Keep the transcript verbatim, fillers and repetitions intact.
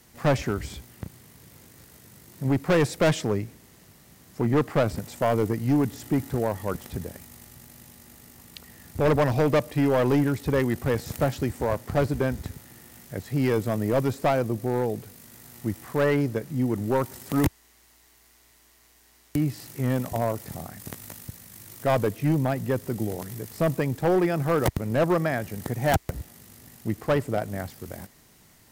pressures. And we pray especially for your presence, Father, that you would speak to our hearts today. Lord, I want to hold up to you our leaders today. We pray especially for our president as he is on the other side of the world. We pray that you would work through peace in our time. God, that you might get the glory, that something totally unheard of and never imagined could happen. We pray for that and ask for that.